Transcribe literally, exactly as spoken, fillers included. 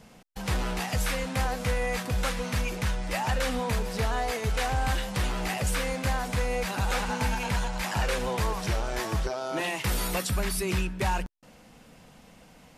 ऐसे ना देख पगली प्यार हो जाएगा, ऐसे ना देख पगली प्यार हो जाएगा। मैं बचपन से ही प्यार